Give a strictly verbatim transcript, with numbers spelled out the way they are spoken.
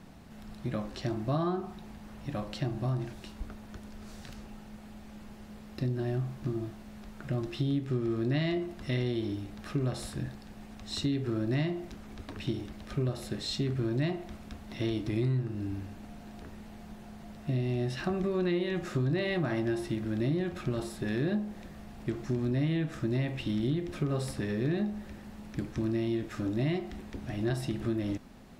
이렇게 한번, 이렇게 한번, 이렇게. 됐나요? 어. 그럼 B분의 A 플러스 C분의 B 플러스 C분의 A는 에, 삼분의 일 분의 마이너스 이분의 일 플러스 육분의 일 분의 B 플러스 육분의 일 분의 마이너스 이분의 일